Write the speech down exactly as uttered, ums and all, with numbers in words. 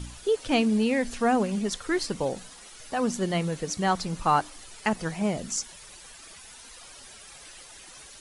He came near throwing his crucible, that was the name of his melting pot, at their heads.